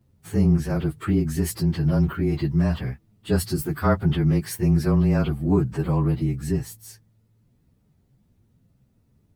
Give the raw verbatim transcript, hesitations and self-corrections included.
things out of pre-existent and uncreated matter, just as the carpenter makes things only out of wood that already exists.